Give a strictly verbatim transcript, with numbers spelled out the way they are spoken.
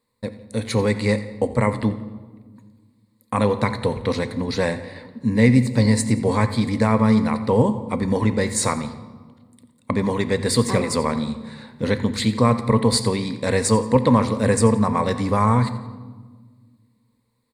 člověk je opravdu, anebo takto to řeknu, že nejvíc peněz ty bohatí vydávají na to, aby mohli být sami, aby mohli být desocializovaní. Řeknu příklad, proto stojí, proto máš rezort na Maledivách,